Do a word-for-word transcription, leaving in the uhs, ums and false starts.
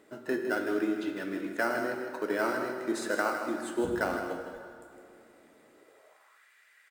dalle origini americane, coreane, che sarà il suo capo.